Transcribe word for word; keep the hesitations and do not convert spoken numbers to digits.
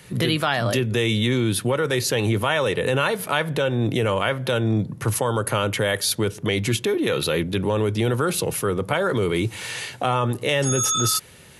Did, did he violate? Did they use, what are they saying he violated? And I've, I've done, you know, I've done performer contracts with major studios. I did one with Universal for the pirate movie. Um, and the, the